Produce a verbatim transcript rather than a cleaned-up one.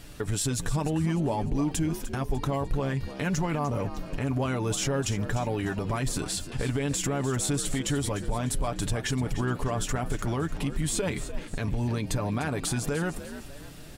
Services cuddle you while Bluetooth, Apple CarPlay, Android Auto, and wireless charging cuddle your devices. Advanced driver assist features like blind spot detection with rear cross traffic alert keep you safe, and BlueLink Telematics is there if